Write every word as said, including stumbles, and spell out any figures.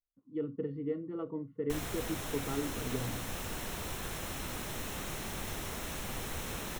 i el president de la Conferència Episcopal Italiana.